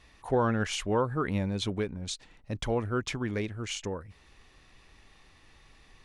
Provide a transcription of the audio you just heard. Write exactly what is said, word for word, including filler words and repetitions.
Coroner swore her in as a witness and told her to relate her story.